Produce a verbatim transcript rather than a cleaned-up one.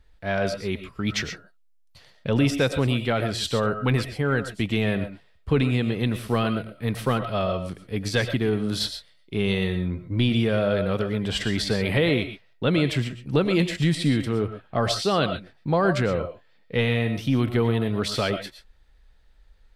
as a preacher. At least that's when he got his start, when his parents began putting him in front in front of executives in media and other industries saying, hey, let me, let me introduce you to our son, Marjo. And he would go in and recite